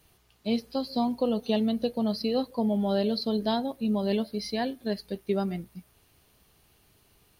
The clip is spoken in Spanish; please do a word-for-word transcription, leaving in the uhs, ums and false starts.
Estos son coloquialmente conocidos como modelo soldado y modelo oficial respectivamente.